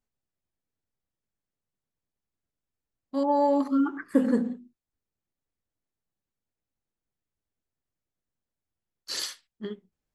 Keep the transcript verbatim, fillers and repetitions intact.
Porra!